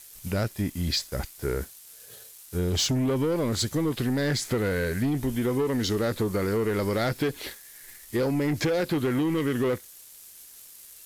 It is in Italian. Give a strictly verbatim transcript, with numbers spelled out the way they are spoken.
Dati Istat. Eh, sul lavoro, nel secondo trimestre l'input di lavoro misurato dalle ore lavorate è aumentato dell'uno virgola